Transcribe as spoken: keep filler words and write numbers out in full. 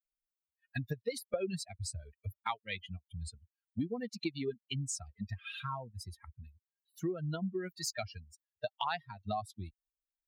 And for this bonus episode of Outrage and Optimism, we wanted to give you an insight into how this is happening through a number of discussions that I had last week